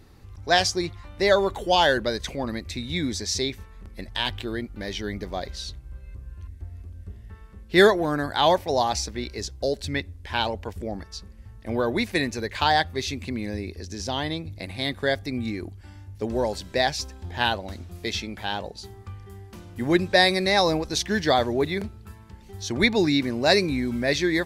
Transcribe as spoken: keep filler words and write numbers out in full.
Lastly, they are required by the tournament to use a safe and accurate measuring device. Here at Werner, our philosophy is ultimate paddle performance, and where we fit into the kayak fishing community is designing and handcrafting you the world's best paddling fishing paddles. You wouldn't bang a nail in with a screwdriver, would you? So we believe in letting you measure your